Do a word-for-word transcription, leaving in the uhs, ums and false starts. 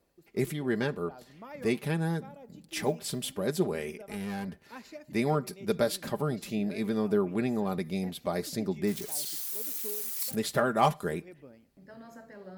If you remember, they kind of choked some spreads away, and they weren't the best covering team, even though they're winning a lot of games by single digits. They started off great,